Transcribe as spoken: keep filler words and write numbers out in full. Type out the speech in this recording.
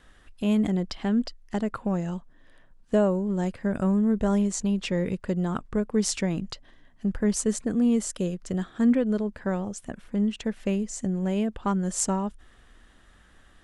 in an attempt at a coil, though, like her own rebellious nature, it could not brook restraint, and persistently escaped in a hundred little curls that fringed her face and lay upon the soft